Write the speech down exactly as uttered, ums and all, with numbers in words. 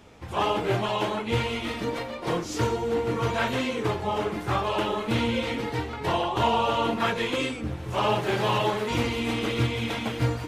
تا بمانیم پر شور و دلیر و پر توانیم، ما آمده ایم تا بمانیم.